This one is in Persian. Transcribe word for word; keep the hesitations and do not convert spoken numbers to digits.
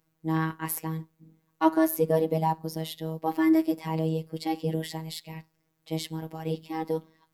نه اصلاً. آکاش سیگاری به لب گذاشت و با فندک طلایی کوچکی روشنش کرد. چشما رو باریک کرد و